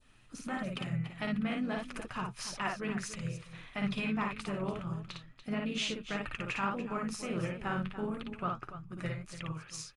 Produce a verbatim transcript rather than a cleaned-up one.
was led again, and men left the cuffs at Ringstave, and came back to their old haunt, and any shipwrecked or travel-worn sailor found board and welcome within its doors.